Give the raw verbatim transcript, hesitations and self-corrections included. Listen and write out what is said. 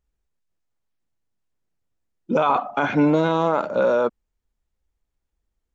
لا احنا